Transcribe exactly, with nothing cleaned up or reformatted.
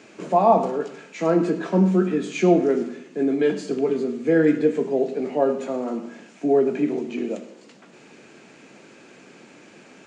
father trying to comfort his children in the midst of what is a very difficult and hard time for the people of Judah.